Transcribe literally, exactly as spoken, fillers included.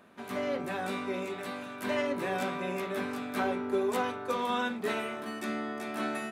Hey now, hey now, hey now, hey now, I go, I go on day.